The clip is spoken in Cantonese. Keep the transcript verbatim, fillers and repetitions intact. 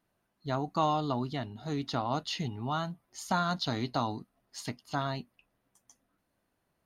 有個老人去左荃灣沙咀道食齋